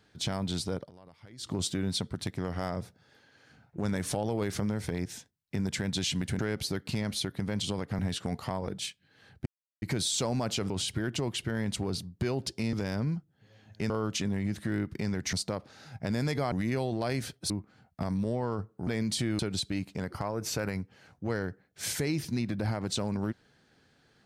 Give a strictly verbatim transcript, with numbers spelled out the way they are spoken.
The challenges that a lot of high school students in particular have when they fall away from their faith in the transition between trips, their camps, their conventions, all that kind of high school and college. Because so much of those spiritual experience was built in them, in church, in their youth group, in their stuff. And then they got real life, uh, more into, so to speak, in a college setting where faith needed to have its own root.